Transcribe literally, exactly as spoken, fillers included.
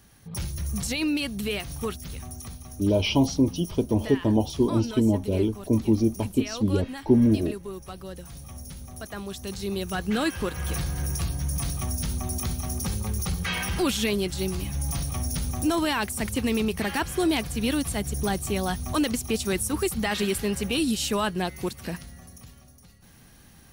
La chanson-titre est en fait un morceau instrumental composé par Tetsuya Komuro. Уже не Джимми. Новый акт с активными микрокапсулами активируется от тепла тела. Он обеспечивает сухость, даже если на тебе еще одна куртка.